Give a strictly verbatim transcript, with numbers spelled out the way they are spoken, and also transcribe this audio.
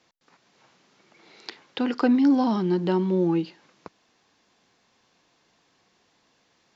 только милана домой